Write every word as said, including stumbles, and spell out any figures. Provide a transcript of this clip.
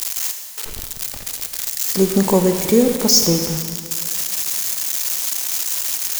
Ледниковый период последний.